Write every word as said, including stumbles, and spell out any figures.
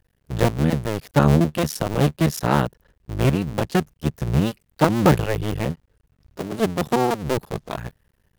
जब मैं देखता हूँ कि समय के साथ मेरी बचत कितनी कम बढ़ रही है, तो मुझे बहुत दुख होता है।